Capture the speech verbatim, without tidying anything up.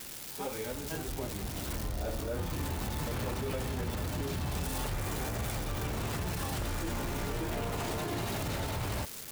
Sorry, I missed this one. That's actually, that's what you like to make.